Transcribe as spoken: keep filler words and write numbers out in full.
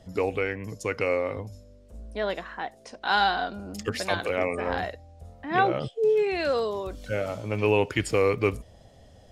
building. It's like a yeah, like a hut, um, or something. I don't know. Hut. How yeah. cute! Yeah, and then the little pizza, the